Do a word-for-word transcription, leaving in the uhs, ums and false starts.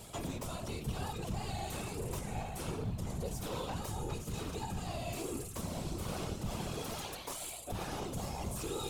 Everybody come hey, let's go out with the gang. Back to